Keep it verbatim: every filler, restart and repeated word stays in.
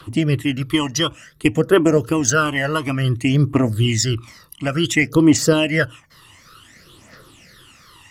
centimetri di pioggia che potrebbero causare allagamenti improvvisi. La vice commissaria